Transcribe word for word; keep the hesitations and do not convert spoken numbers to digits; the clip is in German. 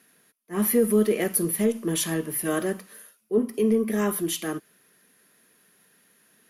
Dafür wurde er zum Feldmarschall befördert und in den Grafenstand.